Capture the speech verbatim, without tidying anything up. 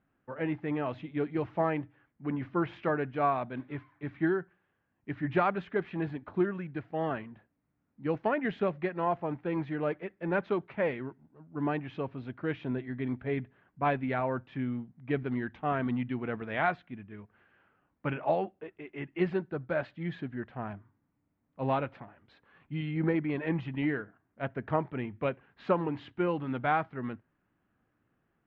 or anything else. You'll, you'll find when you first start a job, and if, if, you're, if your job description isn't clearly defined, you'll find yourself getting off on things you're like, and that's okay. R- remind yourself as a Christian that you're getting paid by the hour to give them your time, and you do whatever they ask you to do. But it all it, it isn't the best use of your time a lot of times. You, you may be an engineer at the company, but someone spilled in the bathroom, and